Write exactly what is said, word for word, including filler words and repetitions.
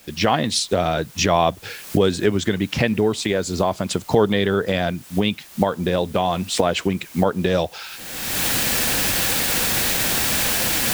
The Giants' uh, job was it was going to be Ken Dorsey as his offensive coordinator and Wink Martindale, Don slash Wink Martindale,